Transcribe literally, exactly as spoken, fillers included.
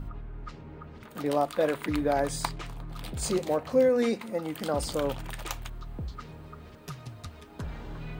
It'll be a lot better for you guys to see it more clearly, and you can also